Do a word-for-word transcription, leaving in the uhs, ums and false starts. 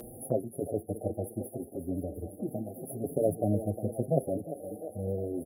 Stolice też taka faktycznie jest dzień dobry. Jeszcze raz Panu przepraszam.